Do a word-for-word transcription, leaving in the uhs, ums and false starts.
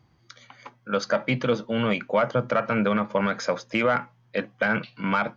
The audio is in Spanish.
Los capítulos uno y cuatro tratan de una forma exhaustiva el Plan Marshall.